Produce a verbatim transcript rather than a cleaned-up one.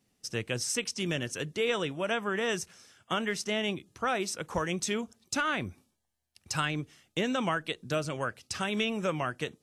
a sixty minutes, a daily, whatever it is, understanding price according to time. Time in the market doesn't work. Timing the market